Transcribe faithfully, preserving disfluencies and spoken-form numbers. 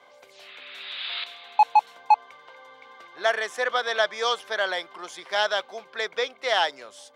La Reserva de la Biosfera La Encrucijada cumple veinte años